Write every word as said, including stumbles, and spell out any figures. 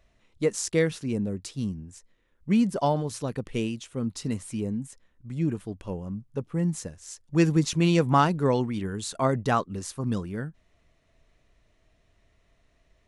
yet scarcely in their teens, reads almost like a page from Tennyson's beautiful poem, The Princess, with which many of my girl readers are doubtless familiar.